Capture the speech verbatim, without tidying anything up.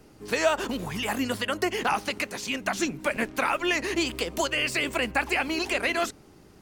Huele a rinoceronte, hace que te sientas impenetrable y que puedes enfrentarte a mil guerreros